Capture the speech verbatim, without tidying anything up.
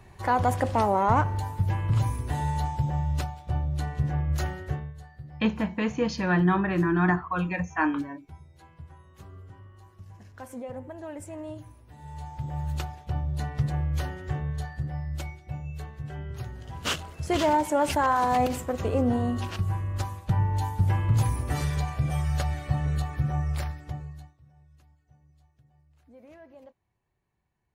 ke atas kepala. Esta especie lleva el nombre en honor a Holger Sander. Kasih jarum pentul di sini. Sudah selesai seperti ini. Jadi bagian depan